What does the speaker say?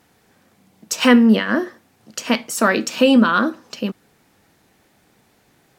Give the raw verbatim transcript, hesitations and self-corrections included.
Temya, te, sorry, Tamar, Tamar,